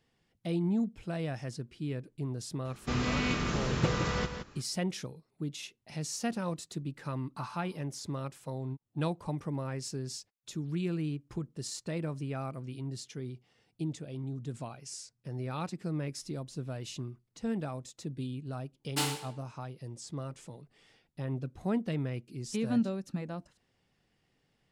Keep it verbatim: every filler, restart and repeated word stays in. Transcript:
A new player has appeared in the smartphone market called Essential, which has set out to become a high-end smartphone, no compromises, to really put the state-of-the-art of the industry into a new device. And the article makes the observation, turned out to be like any other high-end smartphone. And the point they make is even that though it's made out of